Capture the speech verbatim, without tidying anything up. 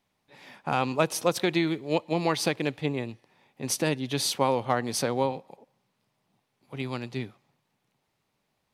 Um, let's let's go do one, one more second opinion. Instead, you just swallow hard and you say, well, what do you want to do?